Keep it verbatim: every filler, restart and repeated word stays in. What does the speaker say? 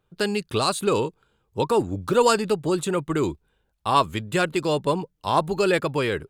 అతన్ని క్లాస్లో ఒక ఉగ్రవాదితో పోల్చినప్పుడు ఆ విద్యార్థి కోపం ఆపుకోలేకపోయాడు.